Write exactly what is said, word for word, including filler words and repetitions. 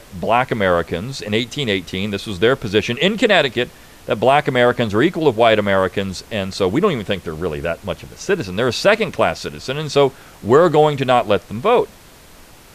black Americans in eighteen eighteen, this was their position in Connecticut, that black Americans are equal to white Americans, and so we don't even think they're really that much of a citizen. They're a second-class citizen, and so we're going to not let them vote.